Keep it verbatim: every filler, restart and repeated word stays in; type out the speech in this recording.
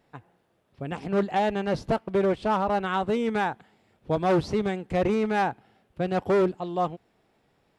فنحن الآن نستقبل شهرا عظيما وموسما كريما، فنقول اللهم